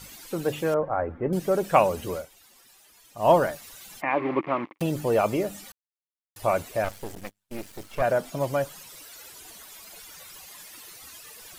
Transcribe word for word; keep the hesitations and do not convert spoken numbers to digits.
of the show I didn't go to college with. Alright, as will become painfully obvious, this podcast is an excuse to chat up some of my